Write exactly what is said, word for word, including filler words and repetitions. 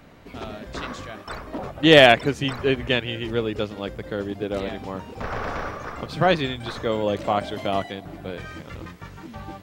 uh, chin strap. Yeah, because he again he, he really doesn't like the Kirby Ditto yeah. anymore. I'm surprised he didn't just go like Fox or Falcon, but. You know.